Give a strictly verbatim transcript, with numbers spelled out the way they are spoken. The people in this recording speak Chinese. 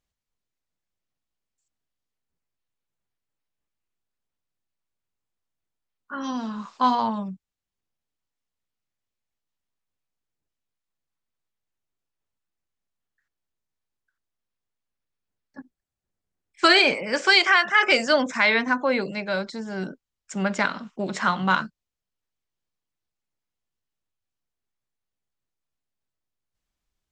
啊，哦，所以所以他他给这种裁员，他会有那个就是怎么讲补偿吧？